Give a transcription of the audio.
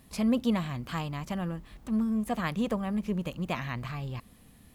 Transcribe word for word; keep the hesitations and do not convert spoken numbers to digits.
ฉันไม่กินอาหารไทยนะฉันเอารถแต่มึงสถานที่ตรงนั้นมันคือมีแต่มีแต่อาหารไทยอ่ะ